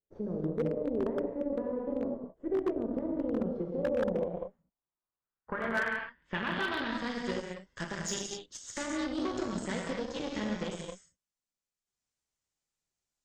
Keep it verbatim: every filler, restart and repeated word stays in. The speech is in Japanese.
死のいずれに由来する場合でも、すべてのキャンディーの主成分です。これは、様々なサイズ、形、質感に見事に細工できるためです。